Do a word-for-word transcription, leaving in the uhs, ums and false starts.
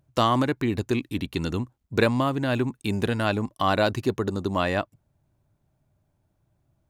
താമരപീഠത്തിൽ ഇരിക്കുന്നതും ബ്രഹ്മാവിനാലും ഇന്ദ്രനാലും ആരാധിക്കപ്പെടുന്നതുമായ